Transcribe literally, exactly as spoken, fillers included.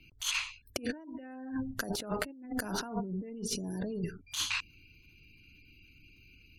Tika da ka cokine kakao bene bedo ceng aryo.